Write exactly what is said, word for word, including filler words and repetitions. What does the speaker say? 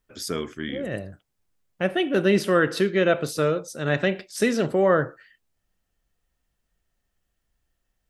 episode for you. Yeah. I think that these were two good episodes, and I think season four